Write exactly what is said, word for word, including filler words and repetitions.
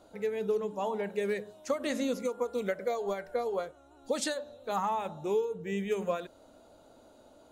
लटके हुए, दोनों पाँव लटके हुए, छोटी सी उसके ऊपर तू लटका हुआ अटका हुआ है, खुश है? कहा दो बीवियों वाले